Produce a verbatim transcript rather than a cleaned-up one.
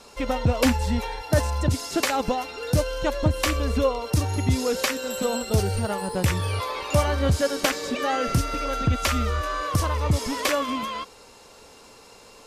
그렇게 반가운지 나 진짜 미쳤나봐. 그렇게 아팠으면서 그렇게 미워했으면서 너를 사랑하다니. 너란 여자는 다시 날 힘들게 만들겠지. 사랑하면 분명히